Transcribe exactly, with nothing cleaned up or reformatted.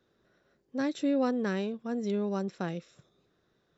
nine three one nine one zero one five